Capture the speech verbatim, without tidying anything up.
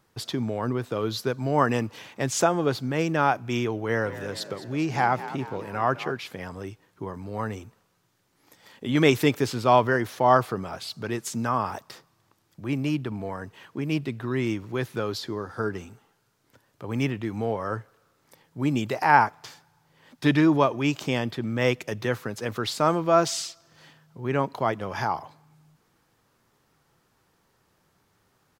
to mourn with those that mourn. And, and some of us may not be aware of this, but we have people in our church family who are mourning. You may think this is all very far from us, but it's not. We need to mourn. We need to grieve with those who are hurting. But we need to do more. We need to act, to do what we can to make a difference. And for some of us, we don't quite know how.